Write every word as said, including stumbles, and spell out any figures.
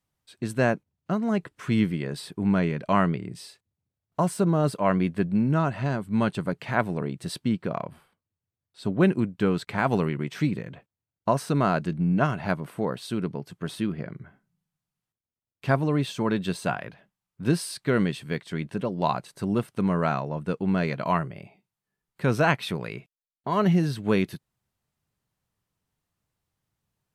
is that, unlike previous Umayyad armies, Al-Samad's army did not have much of a cavalry to speak of. So when Uddo's cavalry retreated, Al-Samad did not have a force suitable to pursue him. Cavalry shortage aside, this skirmish victory did a lot to lift the morale of the Umayyad army. Cause actually, on his way to